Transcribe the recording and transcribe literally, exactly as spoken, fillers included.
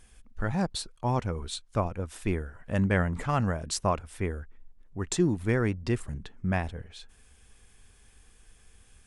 Perhaps Otto's thought of fear and Baron Conrad's thought of fear were two very different matters.